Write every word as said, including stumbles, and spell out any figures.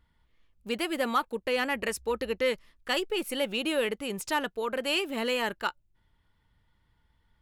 விதவிதமா குட்டையான டிரஸ் போட்டுக்கிட்டு கைபேசில வீடியோ எடுத்து இன்ஸ்டால போடுறதே வேலையா இருக்கா?